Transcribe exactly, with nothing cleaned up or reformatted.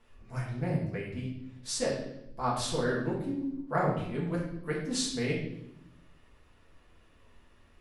"Why, landlady," said Bob Sawyer, looking round him with great dismay,